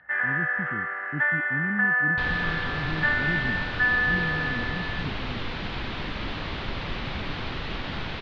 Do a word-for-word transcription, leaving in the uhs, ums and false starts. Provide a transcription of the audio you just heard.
অবস্থিত একটি অনন্য পরিচ্ছন্ন শহরের পরে